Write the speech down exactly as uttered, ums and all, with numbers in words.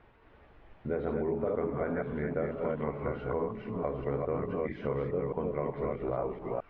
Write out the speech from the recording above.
Desenvolupa campanyes militars contra els gascons, els bretons i sobretot contra els eslaus.